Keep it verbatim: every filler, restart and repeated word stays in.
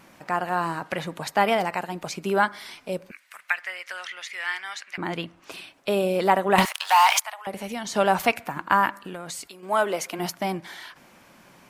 La carga presupuestaria, de la carga impositiva eh, por parte de todos los ciudadanos de Madrid. Eh, la regular, la, esta regularización solo afecta a los inmuebles que no estén